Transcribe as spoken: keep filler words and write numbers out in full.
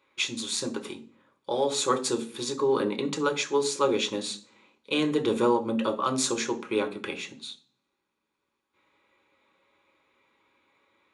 of sympathy, all sorts of physical and intellectual sluggishness, and the development of unsocial preoccupations.